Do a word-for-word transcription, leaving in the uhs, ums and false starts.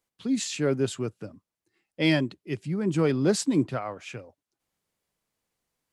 please share this with them. And if you enjoy listening to our show,